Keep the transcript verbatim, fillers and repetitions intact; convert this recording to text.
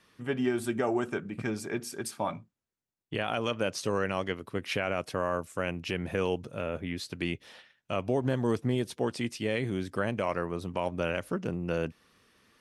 videos that go with it because it's it's fun. Yeah, I love that story, and I'll give a quick shout out to our friend Jim Hilb, uh, who used to be a board member with me at Sports E T A, whose granddaughter was involved in that effort, and uh,